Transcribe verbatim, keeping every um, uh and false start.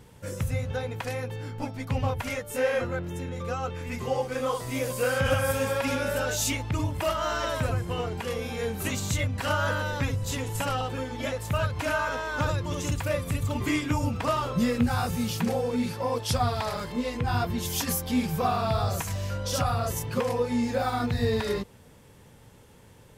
Sie sehen deine Fans, Publikum ab vierzehn. Rap ist illegal, wie Drogen aus Tiersen. Das ist dieser Shit, du weißt. Rapper drehen sich im Kreis. Bitches haben jetzt verkackt. Halt durch ins Feld, jetzt kommt wie Lumpa. Nienawiść w moich oczach, nienawiść wszystkich was. Czas goi rany.